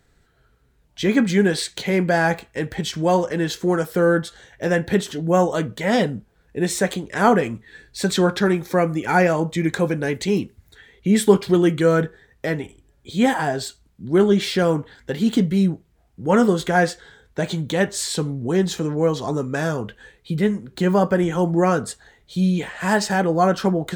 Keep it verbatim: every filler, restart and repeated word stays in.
Jacob Junis came back and pitched well in his four and a thirds, and then pitched well again in his second outing since returning from the I L due to covid nineteen. He's looked really good, and he has really shown that he could be one of those guys that can get some wins for the Royals on the mound. He didn't give up any home runs. He has had a lot of trouble